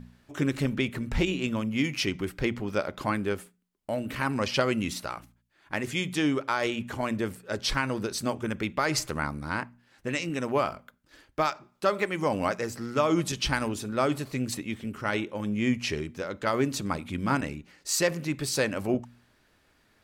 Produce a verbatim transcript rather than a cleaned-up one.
can, can be competing on YouTube with people that are kind of on camera showing you stuff. And if you do a kind of a channel that's not going to be based around that, then it ain't going to work. But don't get me wrong, right? There's loads of channels and loads of things that you can create on YouTube that are going to make you money. seventy percent of all